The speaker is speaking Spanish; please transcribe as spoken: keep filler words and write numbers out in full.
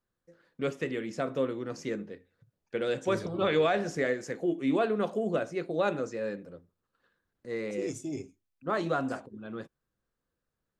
no exteriorizar todo lo que uno siente. Pero después sí, uno igual, se, se, igual uno juzga, sigue jugando hacia adentro. Eh, sí, sí. No hay bandas como la nuestra.